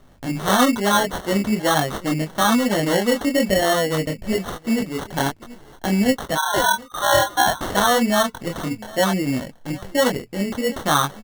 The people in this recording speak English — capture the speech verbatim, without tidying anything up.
and how God sent his eyes from the farmer and over to the bear where the pigs stood his top, and licked the pig. That sour milk just in stoniness and poured it into the trough,